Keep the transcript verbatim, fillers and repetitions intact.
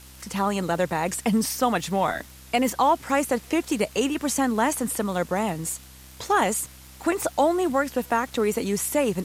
Italian leather bags, and so much more. And is all priced at fifty to eighty percent less than similar brands. Plus, Quince only works with factories that use safe and